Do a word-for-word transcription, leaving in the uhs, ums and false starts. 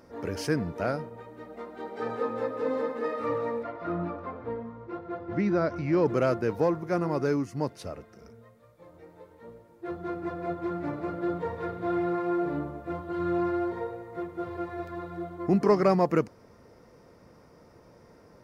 presenta Vida y obra de Wolfgang Amadeus Mozart. Un programa preparado